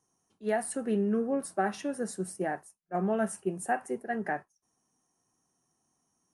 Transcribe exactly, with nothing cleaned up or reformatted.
Hi ha sovint núvols baixos associats, però molt esquinçats i trencats.